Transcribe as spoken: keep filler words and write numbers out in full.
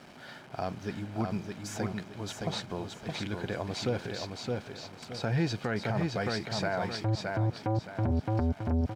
Um, that you wouldn't um, that you think wouldn't was possible was if you look at it on the surface. On the surface. So here's a very so kind of basic sound. sound.